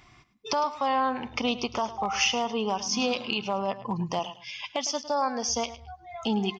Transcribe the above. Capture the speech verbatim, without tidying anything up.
Todos fueron críticas por Jerry Garcia y Robert Hunter, excepto donde se indique.